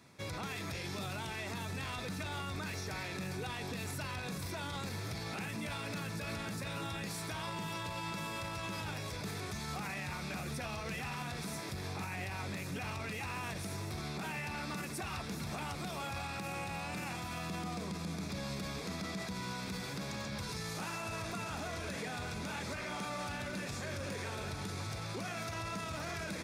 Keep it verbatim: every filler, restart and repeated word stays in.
I made what I have now become, a shining light, the silent sun, and you're not done until I start. I am notorious, I am inglorious, I am on top of the world. I'm a hooligan, McGregor Irish hooligan. We're all hooligans.